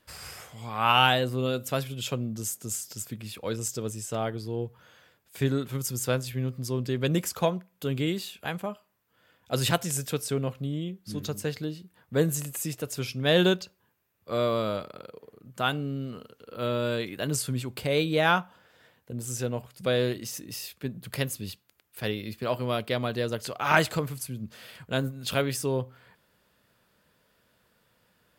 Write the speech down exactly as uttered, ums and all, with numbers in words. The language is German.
Also zwanzig Minuten ist schon das, das, das wirklich Äußerste, was ich sage. So fünfzehn bis zwanzig Minuten so. Und wenn nichts kommt, dann gehe ich einfach. Also ich hatte die Situation noch nie so mhm. tatsächlich. Wenn sie sich dazwischen meldet, äh, dann, äh, dann ist es für mich okay, ja. Yeah. Dann ist es ja noch, weil ich, ich bin, du kennst mich, fertig. Ich bin auch immer gerne mal der, der sagt so, ah, ich komme in fünfzehn Minuten. Und dann schreibe ich so,